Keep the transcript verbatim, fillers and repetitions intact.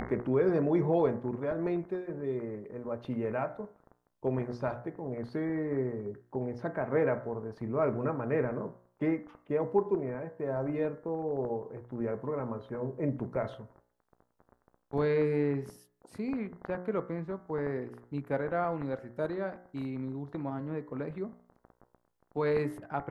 que tú desde muy joven, tú realmente desde el bachillerato comenzaste con ese, con esa carrera, por decirlo de alguna manera, ¿no? ¿Qué, qué oportunidades te ha abierto estudiar programación en tu caso? Pues sí, ya que lo pienso, pues mi carrera universitaria y mis últimos años de colegio, pues aprendí